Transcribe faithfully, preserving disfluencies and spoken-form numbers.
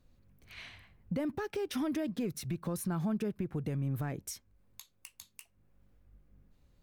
Dem package one hundred gifts because na one hundred people dem invite.